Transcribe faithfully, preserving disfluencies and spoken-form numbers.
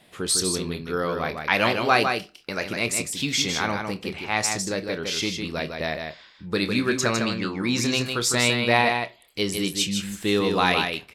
pursuing the girl. Like, I don't like, and like in execution, I don't think it has to be like that or should be like that. But if you were telling me your reasoning for saying that is that you feel like